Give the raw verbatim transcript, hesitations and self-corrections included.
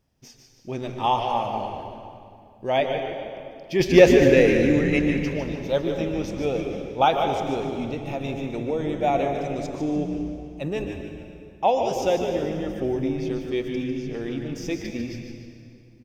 with an aha moment, right? Just yesterday, you were in your twenties. Everything was good. Life was good. You didn't have anything to worry about. Everything was cool. And then all of a sudden, you're in your forties or fifties or even sixties,